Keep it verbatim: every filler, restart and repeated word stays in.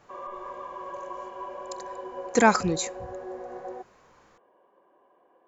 трахнуть